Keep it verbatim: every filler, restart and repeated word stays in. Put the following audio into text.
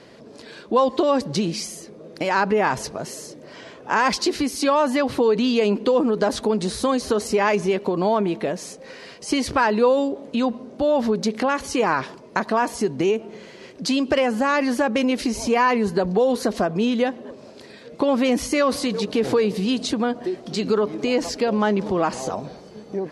O autor diz, abre aspas, a artificiosa euforia em torno das condições sociais e econômicas se espalhou e o povo de classe A a classe D, de empresários a beneficiários da Bolsa Família, convenceu-se de que foi vítima de grotesca manipulação.